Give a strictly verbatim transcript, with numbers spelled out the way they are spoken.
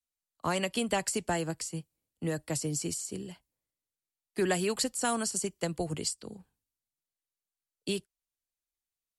Ainakin täksi päiväksi, nyökkäsin Sissille. Kyllä hiukset saunassa sitten puhdistuu. Ik-